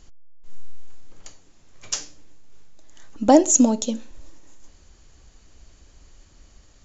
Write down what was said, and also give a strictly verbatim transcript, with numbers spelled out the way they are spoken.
бен смоки